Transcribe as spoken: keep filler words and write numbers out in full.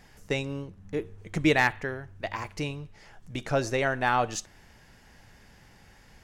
thing. It, it could be an actor, the acting, because they are now just